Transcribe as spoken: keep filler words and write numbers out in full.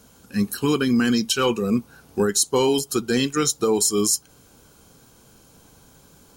including many children, were exposed to dangerous doses